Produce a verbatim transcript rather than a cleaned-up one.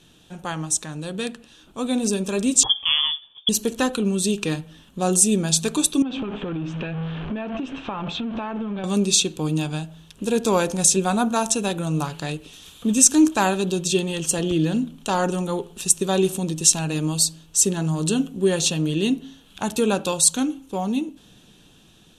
Parma Skanderbeg organizojnë traditë një spektakël muzike, vallëzimesh dhe kostumesh folkloriste me artistë famshëm të ardhur nga vendi shqiponjave. Drejtohet nga Silvana Braçe dhe Agron Llakaj. Midis këngëtarëve do të gjeni Elca Lilën, të ardhur nga Festivali i fundit i Sanremos, Sinan Hoxhën, Buja Qemilin, Artiola Toskën, Ponin,